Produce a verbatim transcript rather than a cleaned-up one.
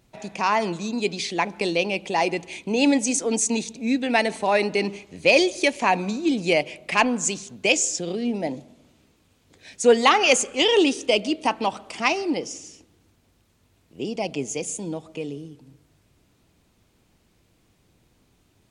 vertikalen Linie die schlanke Länge kleidet. Nehmen Sie es uns nicht übel, meine Freundin, welche Familie kann sich des rühmen? Solange es Irrlichter gibt, hat noch keines weder gesessen noch gelegen.